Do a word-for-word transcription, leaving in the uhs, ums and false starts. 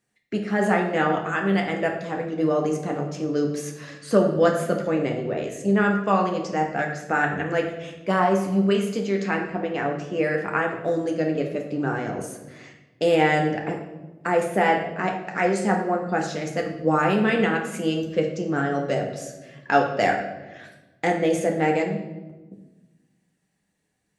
because I know I'm gonna end up having to do all these penalty loops, so what's the point anyways? You know, I'm falling into that dark spot, and I'm like, guys, you wasted your time coming out here if I'm only gonna get fifty miles. And I, I said, I, I just have one question. I said, why am I not seeing fifty mile bibs out there? And they said, Megan,